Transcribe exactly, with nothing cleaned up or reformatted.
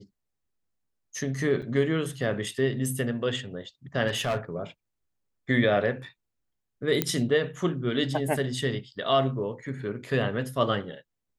Çünkü görüyoruz ki abi işte listenin başında işte bir tane şarkı var. Güya rap. Ve içinde full böyle cinsel içerikli, argo, küfür, kıyamet falan yani.